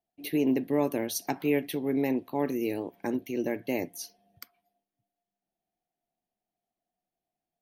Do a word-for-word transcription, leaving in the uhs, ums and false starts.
between the brothers appeared to remain cordial until their deaths.